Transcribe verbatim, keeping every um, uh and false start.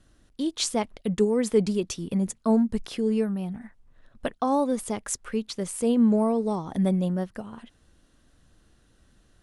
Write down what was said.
Each sect adores the deity in its own peculiar manner, but all the sects preach the same moral law in the name of God.